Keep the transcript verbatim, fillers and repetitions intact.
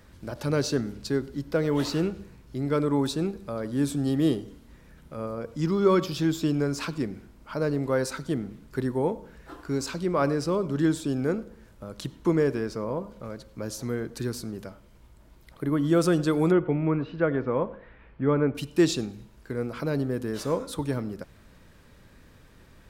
나타나심, 즉 이 땅에 오신 인간으로 오신 예수님이 이루어 주실 수 있는 사귐, 하나님과의 사귐, 그리고 그 사귐 안에서 누릴 수 있는 기쁨에 대해서 말씀을 드렸습니다. 그리고 이어서 이제 오늘 본문 시작에서 요한은 빛 대신 그런 하나님에 대해서 소개합니다.